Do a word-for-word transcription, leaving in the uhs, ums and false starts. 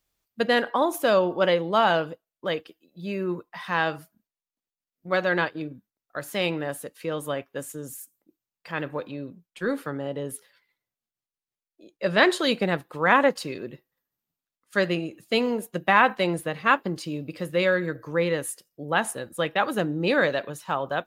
But then also what I love, like you have, whether or not you are saying this, it feels like this is kind of what you drew from it, is eventually you can have gratitude for the things, the bad things that happen to you, because they are your greatest lessons. Like that was a mirror that was held up